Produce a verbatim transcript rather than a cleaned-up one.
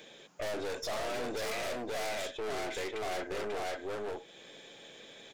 As a fine Dan dashed through, they tied Rimlock